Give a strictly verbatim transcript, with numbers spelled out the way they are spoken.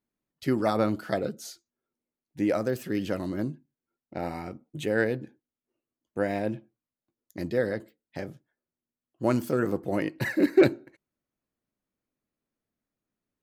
two Robin credits. The other three gentlemen, uh, Jared, Brad, and Derek, have one third of a point.